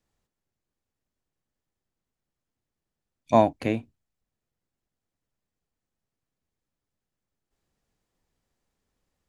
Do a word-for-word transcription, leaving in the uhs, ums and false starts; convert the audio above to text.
어, 오케이.